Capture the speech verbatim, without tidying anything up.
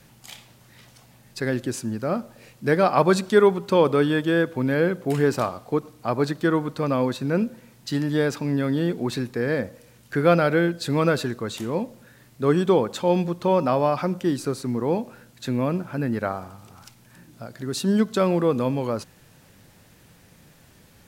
제가 읽겠습니다. 내가 아버지께로부터 너희에게 보낼 보혜사 곧 아버지께로부터 나오시는 진리의 성령이 오실 때에 그가 나를 증언하실 것이요 너희도 처음부터 나와 함께 있었으므로 증언하느니라. 아, 그리고 십육 장으로 넘어가서